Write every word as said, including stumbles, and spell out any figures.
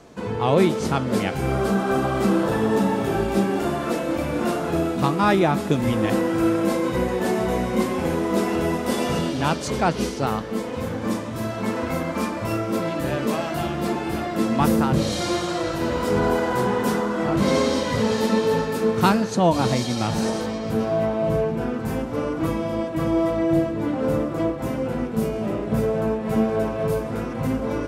아의 산맥 방아야 금이네 나츠카사 마탄 간소가入ります